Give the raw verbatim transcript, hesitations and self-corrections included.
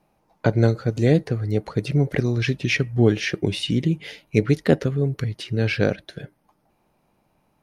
Однако для этого необходимо приложить еще больше усилий и быть готовым пойти на жертвы.